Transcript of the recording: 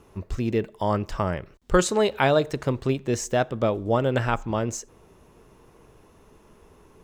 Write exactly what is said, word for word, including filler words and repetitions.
completed on time. Personally, I like to complete this step about one and a half months